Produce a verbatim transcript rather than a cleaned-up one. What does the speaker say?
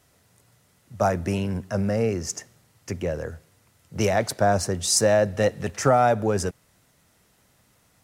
by being amazed together. The Acts passage said that the tribe was